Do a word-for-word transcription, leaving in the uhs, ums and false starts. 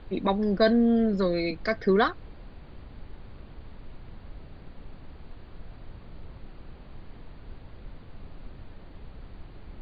bị bong gân rồi các thứ lắm.